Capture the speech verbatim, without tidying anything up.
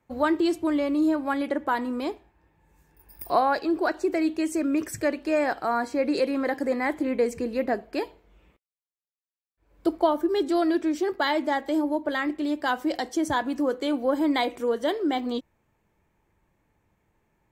One teaspoon लेनी है one litre पानी में और इनको अच्छी तरीके से मिक्स करके शेडी एरिया में रख देना है थ्री डेज के लिए ढक के। तो कॉफी में जो न्यूट्रिशन पाए जाते हैं वो प्लांट के लिए काफी अच्छे साबित होते हैं, वो है नाइट्रोजन, मैग्नीशियम।